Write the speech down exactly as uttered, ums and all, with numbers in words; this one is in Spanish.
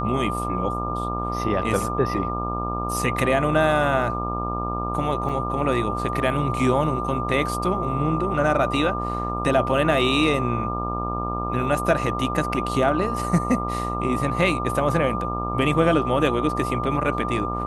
muy flojos. Sí, actualmente sí. Este, se crean una, ¿cómo, cómo, cómo lo digo? Se crean un guión, un contexto, un mundo, una narrativa, te la ponen ahí en, en unas tarjeticas cliqueables y dicen, hey, estamos en evento, ven y juega los modos de juegos que siempre hemos repetido.